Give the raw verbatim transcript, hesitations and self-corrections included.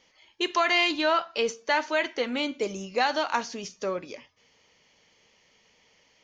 y por ello está fuertemente ligado a su historia.